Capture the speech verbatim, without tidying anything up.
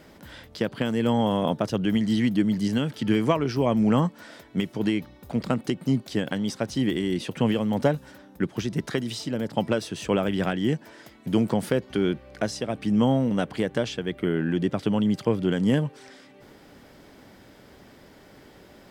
qui a pris un élan en partir de deux mille dix-huit deux mille dix-neuf, qui devait voir le jour à Moulins, mais pour des contraintes techniques, administratives et surtout environnementales, le projet était très difficile à mettre en place sur la rivière Allier. Et donc en fait, assez rapidement, on a pris attache avec le département limitrophe de la Nièvre.